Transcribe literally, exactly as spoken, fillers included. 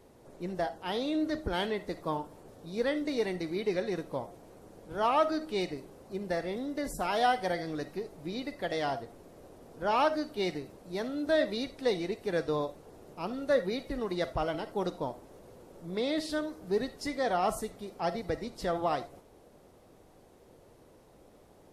இந்த ஐந்து பிளானெட்டுக்கும் இரண்டு இரண்டு வீடுகள் இருக்கும். ராகு கேது இந்த ரெண்டு சாயா கிரகங்களுக்கு வீடு கிடையாது. ராகு கேது எந்த வீட்டில் இருக்கிறதோ அந்த வீட்டினுடைய பலனை கொடுக்கும். மேஷம் விருச்சிக ராசிக்கு அதிபதி செவ்வாய்.